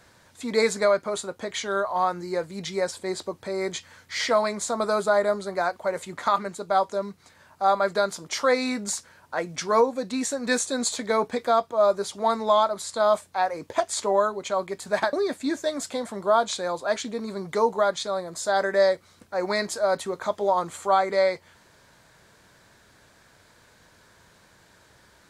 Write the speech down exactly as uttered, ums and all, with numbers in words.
A few days ago, I posted a picture on the uh, V G S Facebook page showing some of those items and got quite a few comments about them. Um, I've done some trades. I drove a decent distance to go pick up uh, this one lot of stuff at a pet store, which I'll get to that. Only a few things came from garage sales. I actually didn't even go garage selling on Saturday. I went uh, to a couple on Friday.